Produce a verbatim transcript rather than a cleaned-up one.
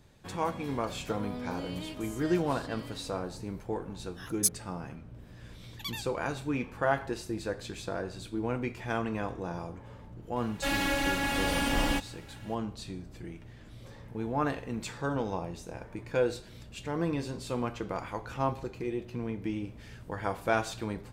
Talking about strumming patterns, we really want to emphasize the importance of good time. And so as we practice these exercises, we want to be counting out loud. One, two, three, four, five, six. One, two, three. We want to internalize that, because strumming isn't so much about how complicated can we be or how fast can we play.